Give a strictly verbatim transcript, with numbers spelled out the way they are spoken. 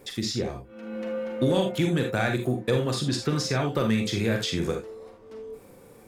artificial. O alquil metálico é uma substância altamente reativa.